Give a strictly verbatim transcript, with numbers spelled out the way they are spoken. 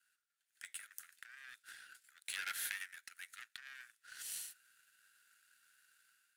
pequeno cantor, no que era fêmea também cantou.